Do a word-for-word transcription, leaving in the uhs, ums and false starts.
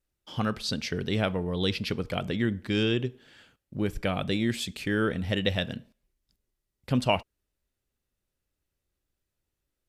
one hundred percent sure that you have a relationship with God, that you're good with God, that you're secure and headed to heaven, come talk.